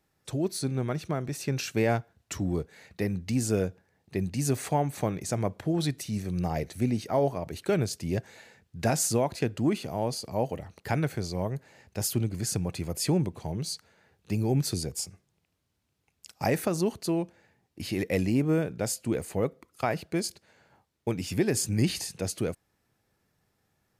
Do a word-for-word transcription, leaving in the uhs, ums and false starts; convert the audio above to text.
Todsünde manchmal ein bisschen schwer tue. Denn diese, denn diese Form von, ich sag mal, positivem Neid will ich auch, aber ich gönne es dir, das sorgt ja durchaus auch oder kann dafür sorgen, dass du eine gewisse Motivation bekommst, Dinge umzusetzen. Eifersucht so, ich erlebe, dass du erfolgreich bist und ich will es nicht, dass du erfolgreich bist.